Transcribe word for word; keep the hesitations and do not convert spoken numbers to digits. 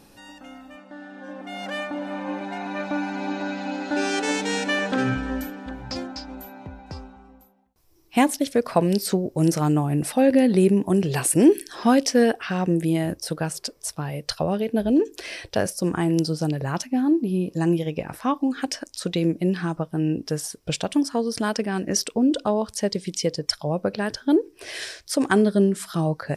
Herzlich willkommen zu unserer neuen Folge Leben und Lassen. Heute haben wir zu Gast zwei Trauerrednerinnen. Da ist zum einen Susanne Lategan, die langjährige Erfahrung hat, zudem Inhaberin des Bestattungshauses Lategan ist und auch zertifizierte Trauerbegleiterin. Zum anderen Frauke